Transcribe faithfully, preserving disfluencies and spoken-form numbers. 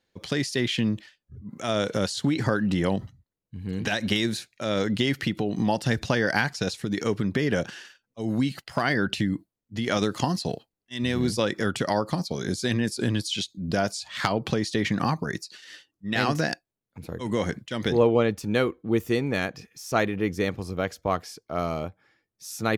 a PlayStation uh, a sweetheart deal mm-hmm. that gave uh, gave people multiplayer access for the open beta a week prior to the other console. And it mm-hmm. was like, or to our console. It's and it's and it's just that's how PlayStation operates. Now and, that I'm sorry. Oh, go ahead. Jump in. Well, I wanted to note within that cited examples of Xbox uh, sniping